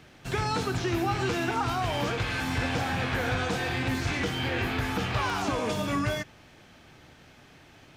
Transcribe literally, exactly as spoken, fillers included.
Girl, but she wasn't at home. The kind of girl that you see me. Oh. So on the radio.